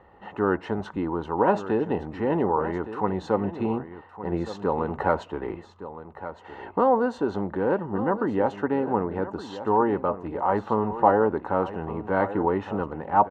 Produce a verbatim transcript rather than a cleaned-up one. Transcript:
Durachinsky was arrested in January of twenty seventeen, and he's still in custody. Well, this isn't good. Remember yesterday when we had the story about the iPhone fire that caused an evacuation of an Apple